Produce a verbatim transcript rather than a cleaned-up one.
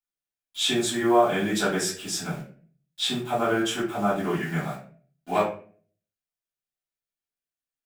신수유와 엘리자베스 키스는 심판화를 출판하기로 유명한 우합